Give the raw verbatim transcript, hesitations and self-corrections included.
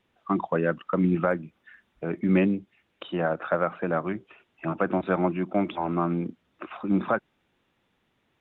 incroyable, comme une vague euh, humaine qui a traversé la rue. Et en fait, on s'est rendu compte en un, une phrase